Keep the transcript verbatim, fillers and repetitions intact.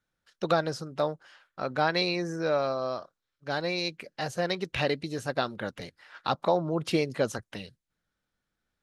तो गाने सुनता हूँ। अ, गाने इज गाने एक ऐसा है ना कि थेरेपी जैसा काम करते हैं। आपका वो मूड चेंज कर सकते हैं।